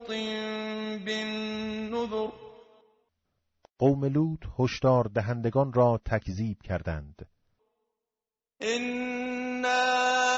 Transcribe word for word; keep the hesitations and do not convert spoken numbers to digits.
بالنذر. قوم لوط هشدار دهندگان را تکذیب کردند. إنا